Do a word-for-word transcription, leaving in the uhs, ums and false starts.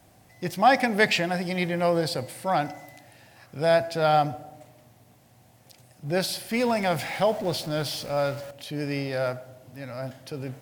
It's my conviction, I think you need to know this up front, that um, this feeling of helplessness uh, to the uh, you know to the